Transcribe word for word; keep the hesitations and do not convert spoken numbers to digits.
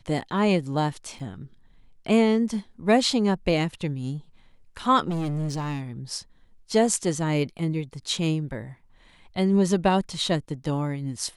that I had left him, and, rushing up after me, caught me in his arms, just as I had entered the chamber, and was about to shut the door in his